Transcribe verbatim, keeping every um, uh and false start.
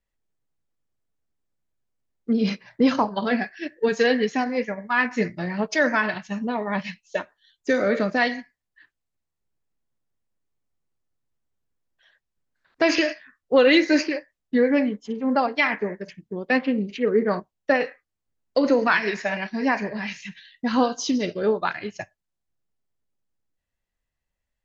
你你好茫然，我觉得你像那种挖井的，然后这儿挖两下，那儿挖两下，就有一种在一，但是我的意思是，比如说你集中到亚洲的程度，但是你是有一种在欧洲挖一下，然后亚洲挖一下，然后去美国又挖一下。